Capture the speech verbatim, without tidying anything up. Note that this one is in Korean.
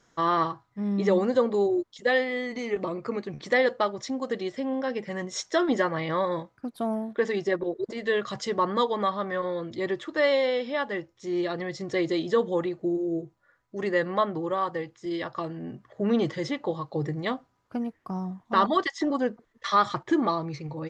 아 이제 음. 어느 정도 기다릴 만큼은 좀 기다렸다고 친구들이 생각이 되는 시점이잖아요. 그죠. 그래서 이제 뭐 어디를 같이 만나거나 하면 얘를 초대해야 될지 아니면 진짜 이제 잊어버리고 우리 넷만 놀아야 될지 약간 고민이 되실 것 같거든요. 그니까. 아 나머지 친구들 다 같은 마음이신 거예